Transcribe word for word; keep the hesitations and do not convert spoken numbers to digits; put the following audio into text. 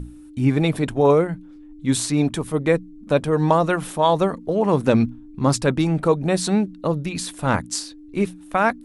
Even if it were, you seem to forget that her mother, father, all of them, must have been cognizant of these facts, if facts